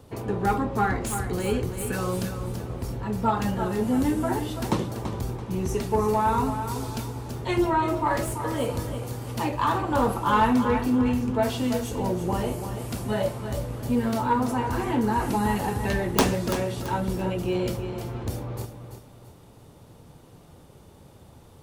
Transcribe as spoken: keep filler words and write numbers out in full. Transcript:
The rubber part split, so I bought another Denman brush, used it for a while, and the rubber part split. Like, I don't know if I'm breaking these brushes or what, but, you know, I was like, I am not buying a third Denman brush. I'm gonna get